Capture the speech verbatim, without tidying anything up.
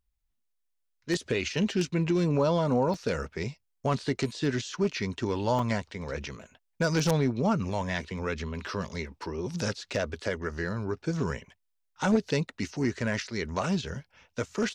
This patient, who's been doing well on oral therapy, wants to consider switching to a long-acting regimen. Now, there's only one long-acting regimen currently approved, that's cabotegravir and rilpivirine. I would think before you can actually advise her, the first